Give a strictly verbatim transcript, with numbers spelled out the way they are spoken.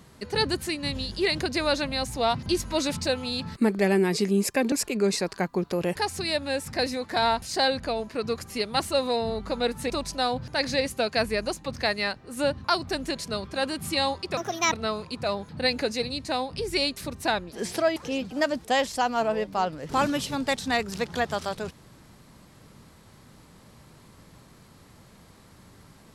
tradycyjnymi i rękodzieła rzemiosła, i spożywczymi. Magdalena Zielińska, Dolskiego Ośrodka Kultury. Kasujemy z Kaziuka wszelką produkcję masową, komercyjną, także jest to okazja do spotkania z autentyczną tradycją, i tą kulinarną, i tą rękodzielniczą, i z jej twórcami. Strojki, nawet też sama robię palmy. Palmy świąteczne jak zwykle, to to, to